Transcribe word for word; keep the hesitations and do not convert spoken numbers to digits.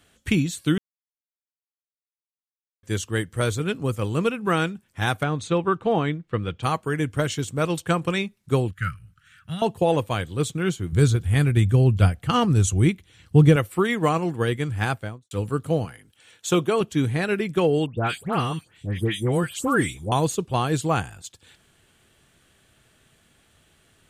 peace through this great president with a limited run half-ounce silver coin from the top-rated precious metals company, Goldco. All qualified listeners who visit Hannity Gold dot com this week will get a free Ronald Reagan half-ounce silver coin. So go to Hannity Gold dot com and get yours free while supplies last.